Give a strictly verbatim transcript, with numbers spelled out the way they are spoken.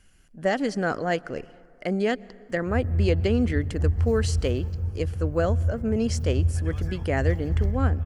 That is not likely, and yet there might be a danger to the poor state if the wealth of many states were to be gathered into one.